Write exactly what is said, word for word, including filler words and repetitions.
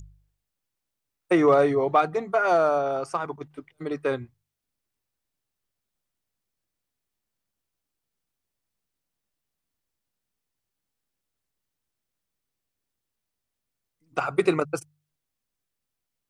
ايوه ايوه، وبعدين بقى صاحبي كنت بتعمل ايه تاني؟ انت حبيت المدرسه؟